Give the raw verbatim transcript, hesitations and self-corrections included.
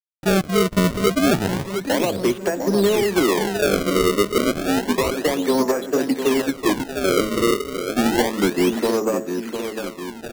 Valla beklentim ne oluyor? Zaten Cumhurbaşkanı bir kere bir sonra da